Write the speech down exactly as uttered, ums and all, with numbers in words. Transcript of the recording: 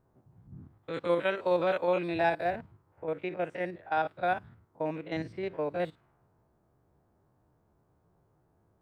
तो total overall मिलाकर चालीस परसेंट आपका कॉम्पिटेंसी फोकस्ड